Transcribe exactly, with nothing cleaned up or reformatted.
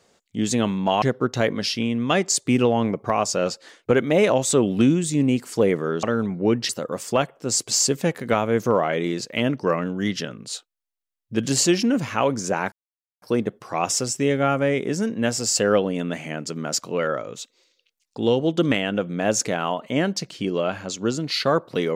Using a mod chipper type machine might speed along the process, but it may also lose unique flavors, modern wood chips that reflect the specific agave varieties and growing regions. The decision of how exactly to process the agave isn't necessarily in the hands of mezcaleros. Global demand of mezcal and tequila has risen sharply over